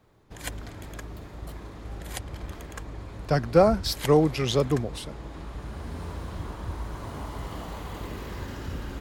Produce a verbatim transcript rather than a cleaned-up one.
Тогда Строуджер задумался.